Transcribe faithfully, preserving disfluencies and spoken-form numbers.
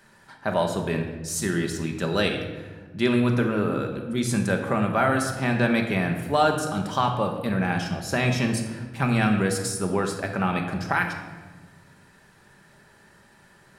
have also been seriously delayed. Dealing with the re- recent uh, coronavirus pandemic and floods on top of international sanctions, Pyongyang risks the worst economic contraction